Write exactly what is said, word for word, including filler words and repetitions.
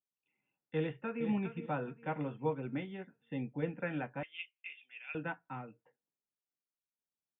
El Estadio Municipal Carlos Vogel Meyer se encuentra en la calle Esmeralda Alt.